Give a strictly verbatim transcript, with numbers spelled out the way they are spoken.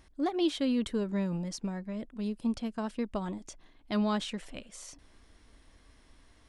Let me show you to a room, Miss Margaret, where you can take off your bonnet and wash your face.